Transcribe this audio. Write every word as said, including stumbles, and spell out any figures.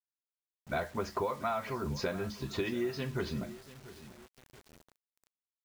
Mack was court-martialed and sentenced to two years imprisonment.